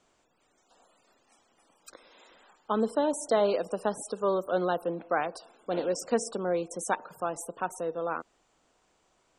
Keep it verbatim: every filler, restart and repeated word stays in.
On the first day of the festival of unleavened bread, when it was customary to sacrifice the Passover lamb,